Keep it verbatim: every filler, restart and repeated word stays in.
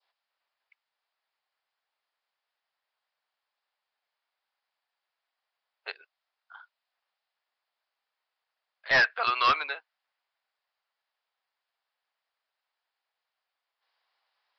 É, pelo nome, né?